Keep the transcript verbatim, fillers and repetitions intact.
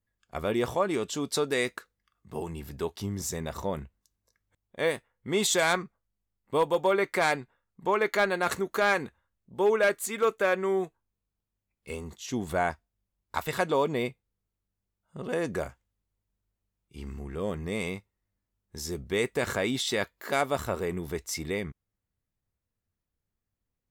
אבל יכול להיות שהוא צודק. בואו נבדוק אם זה נכון. אה, מי שם? בוא, בוא, בוא לכאן. בוא לכאן, אנחנו כאן. בואו להציל אותנו. אין תשובה. אף אחד לא עונה. רגע. אם הוא לא עונה, זה בטח האיש שעקב אחרינו וצילם.